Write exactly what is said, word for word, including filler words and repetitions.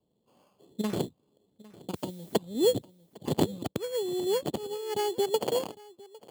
Nah, nah katanya Saini, ternyata ini para raja Mesir.